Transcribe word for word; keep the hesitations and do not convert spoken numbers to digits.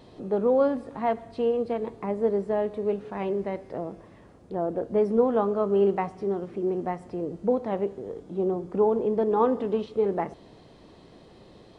The roles have changed, and as a result you will find that uh, uh, the, there is no longer a male Bastian or a female Bastian. Both have uh, you know grown in the non-traditional Bastian.